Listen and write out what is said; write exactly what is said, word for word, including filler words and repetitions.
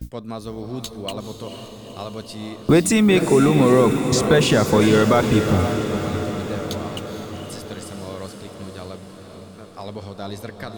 Podmazovú hudbu, alebo to, alebo ti... Wetin make Olumorok special for Yoruba people? Cez ktorý sa mohol rozkliknúť, alebo, alebo ho dali zrkadlo.